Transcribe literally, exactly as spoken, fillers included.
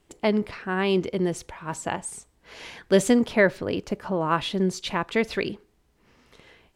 and kind in this process. Listen carefully to Colossians chapter three.